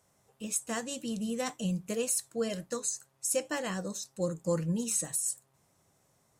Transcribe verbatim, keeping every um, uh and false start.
Está dividida en tres puertos separados por cornisas.